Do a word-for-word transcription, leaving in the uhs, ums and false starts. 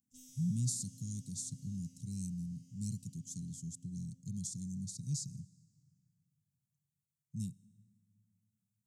Missä kaikessa oma treenin merkityksellisyys tulee omassa elämässä esiin? Niin